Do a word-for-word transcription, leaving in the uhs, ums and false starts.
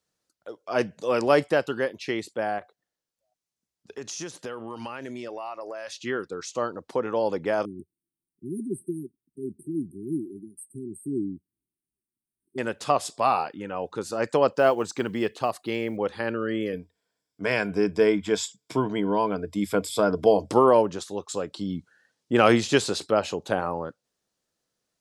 I I like that they're getting Chase back. It's just they're reminding me a lot of last year. They're starting to put it all together. I just think they played great against Tennessee in a tough spot, you know, because I thought that was going to be a tough game with Henry, and man, did they just prove me wrong on the defensive side of the ball. Burrow just looks like he, you know, he's just a special talent.